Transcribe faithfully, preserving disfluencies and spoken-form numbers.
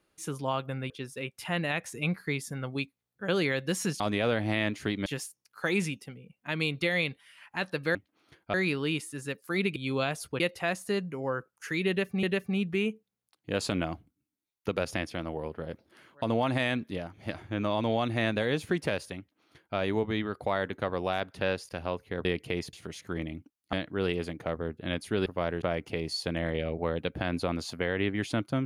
is logged in the which is a ten x increase in the week earlier. This is, on the other hand, treatment just crazy to me. I mean, Darian, at the very very least, is it free to U S would get tested or treated if needed if need be? Yes and no. The best answer in the world, right? right. On the one hand, yeah, yeah. And on the one hand, there is free testing. Uh, you will be required to cover lab tests to healthcare via case for screening. And it really isn't covered, and it's really provided by a case scenario where it depends on the severity of your symptoms.